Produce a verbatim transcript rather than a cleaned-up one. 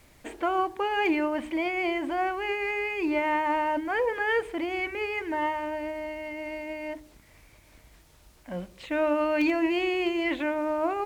Стопою слезовые на нас времена. Чую, вижу